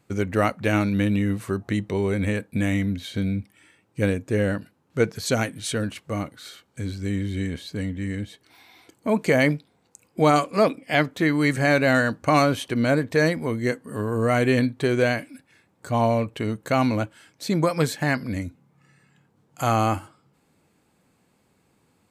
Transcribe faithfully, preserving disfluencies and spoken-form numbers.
the drop-down menu for people and hit names and get it there. But the site search box is the easiest thing to use. Okay. Well, look, after we've had our pause to meditate, we'll get right into that call to Kamala. See what was happening. Uh,